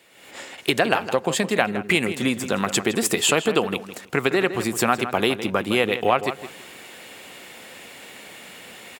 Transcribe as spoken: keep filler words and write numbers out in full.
e dall'altro consentiranno il pieno utilizzo del marciapiede stesso ai pedoni. Per vedere posizionati paletti, barriere o altri